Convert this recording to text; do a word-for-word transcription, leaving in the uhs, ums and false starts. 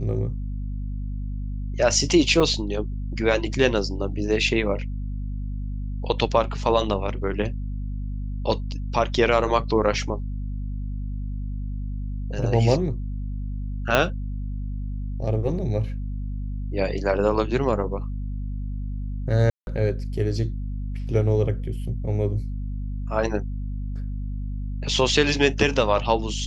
Ama. Ya site içi olsun diyorum. Güvenlikli en azından. Bir de şey var. Otoparkı falan da var böyle. O park yeri aramakla uğraşmam. Ee, Araban var mı? ha? Araban da mı var? Ya ileride alabilirim araba. He, evet, gelecek planı olarak diyorsun. Anladım. Aynen. E, sosyal hizmetleri de var. Havuz,